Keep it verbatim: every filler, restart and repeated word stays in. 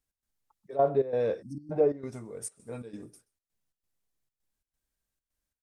Grande, grande aiuto questo, grande aiuto.